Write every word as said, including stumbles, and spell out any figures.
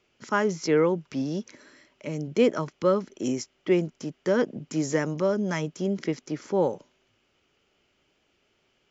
five Zero B and Date of birth IS twenty-third December nineteen fifty-four